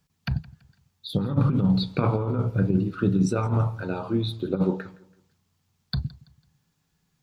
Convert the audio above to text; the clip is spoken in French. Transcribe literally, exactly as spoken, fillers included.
Son imprudente parole avait livré des armes à la ruse de l'avocat.